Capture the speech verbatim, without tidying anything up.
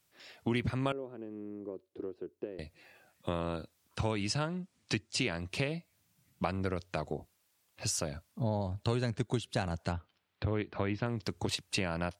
우리 반말로 하는 것 들었을 때 어, 더 이상 듣지 않게 만들었다고 했어요. 어, 더 이상 듣고 싶지 않았다. 더, 더 이상 듣고 싶지 않았,